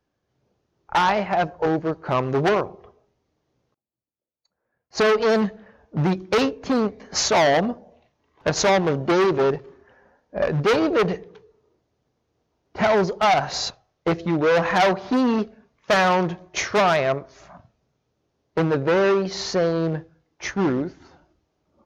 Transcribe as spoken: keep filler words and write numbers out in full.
I have overcome the world. So in the eighteenth Psalm, a Psalm of David, uh, David tells us, if you will, how he found triumph in the very same truth